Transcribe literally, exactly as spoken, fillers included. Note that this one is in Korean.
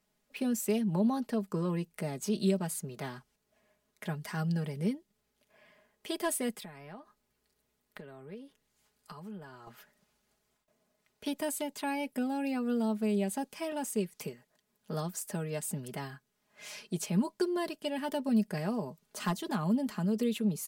피어스의 Moment of Glory까지 이어봤습니다. 그럼 다음 노래는 피터 세트라의 Glory of Love. 피터 세트라의 Glory of Love에 이어서 테일러 스위프트 Love Story였습니다. 이 제목 끝말잇기를 하다 보니까요. 자주 나오는 단어들이 좀 있어요.